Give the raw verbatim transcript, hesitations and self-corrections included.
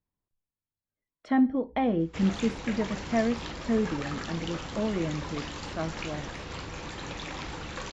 Temple A consisted of a terraced podium and was oriented southwest.